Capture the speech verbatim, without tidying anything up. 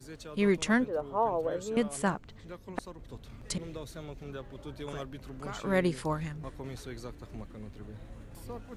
He returned to the hall where he had supped. Got ready for him.